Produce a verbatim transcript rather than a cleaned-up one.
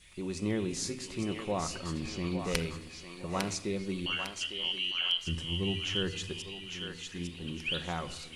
It was nearly sixteen o'clock on the same day, the last day of the year, into the little church that church beneath her house.